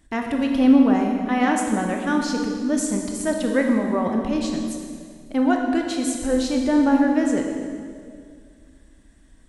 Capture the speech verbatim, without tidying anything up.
After we came away, I asked Mother how she could listen to such a rigmarole in patience, and what good she supposed she had done by her visit.